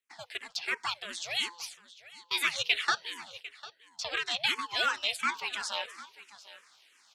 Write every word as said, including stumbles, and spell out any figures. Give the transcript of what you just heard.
Could interpret those dreams as if he can help me. So what do they do? They only for yourself.